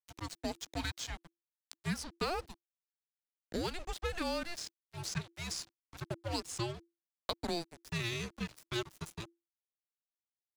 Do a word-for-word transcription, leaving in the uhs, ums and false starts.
transporte coletivo. Resultado, ônibus melhores e um serviço que a população aprova, que entra e espera ser feito.